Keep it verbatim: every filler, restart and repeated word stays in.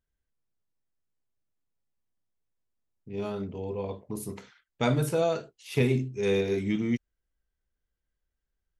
Yani doğru, haklısın. Ben mesela şey, e, yürüyüş